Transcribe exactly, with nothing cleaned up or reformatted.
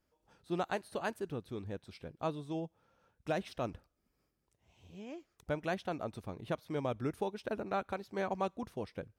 so eine eins zu eins Situation herzustellen. Also so Gleichstand. Hä? Beim Gleichstand anzufangen. Ich habe es mir mal blöd vorgestellt und da kann ich es mir ja auch mal gut vorstellen.